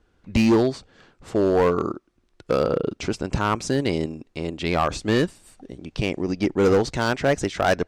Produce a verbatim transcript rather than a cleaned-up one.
deals for uh, Tristan Thompson and, and J R. Smith, and you can't really get rid of those contracts. They tried to